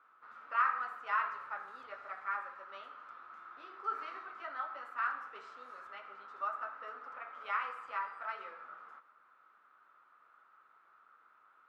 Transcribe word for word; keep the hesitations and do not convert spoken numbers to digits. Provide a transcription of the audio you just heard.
Tragam esse ar de família para casa também. E, inclusive, por que não pensar nos peixinhos, né, que a gente gosta tanto para criar esse ar praiano.